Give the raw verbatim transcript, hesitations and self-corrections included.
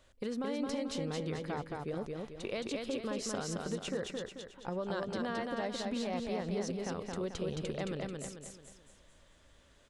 It is my intention, my dear Copperfield, to educate my son for the Church. I will not deny that I should be happy on his account to attain to eminence.